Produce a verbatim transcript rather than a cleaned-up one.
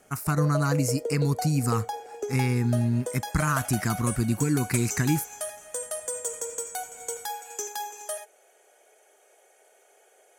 a fare un'analisi emotiva e, e pratica proprio di quello che il califfo